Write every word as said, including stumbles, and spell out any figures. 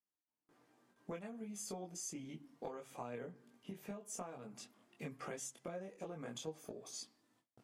Whenever he saw the sea or a fire, he felt silent, impressed by the elemental force.